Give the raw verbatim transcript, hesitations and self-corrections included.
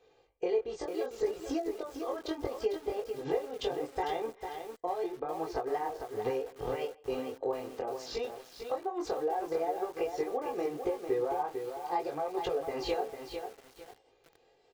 El episodio seiscientos ochenta y siete de Luchones Time. Hoy vamos a hablar de reencuentros. Sí, hoy vamos a hablar de algo que seguramente te va a llamar mucho la atención.